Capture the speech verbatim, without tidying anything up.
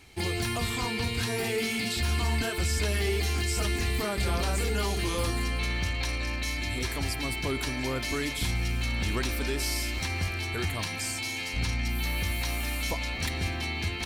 A humble page, I'll never say something fragile as a notebook. Here comes my spoken word bridge. Are you ready for this? Here it comes.